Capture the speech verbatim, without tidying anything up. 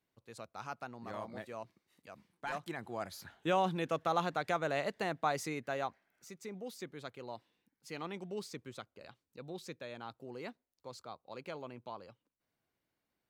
Otti soittaa hätänumeroa, mutta joo. Ja, pähkinänkuoressa. Joo, niin tota, lähdetään kävelemään eteenpäin siitä ja sitten siinä bussipysäkillä on, siinä on niinku bussipysäkkejä ja bussit ei enää kulje, koska oli kello niin paljon.